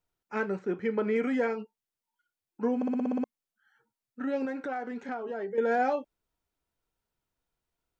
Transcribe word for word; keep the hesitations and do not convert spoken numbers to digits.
อ่านหนังสือพิมพ์วันนี้หรือยังรู้เรื่องนั้นกลายเป็นข่าวใหญ่ไปแล้ว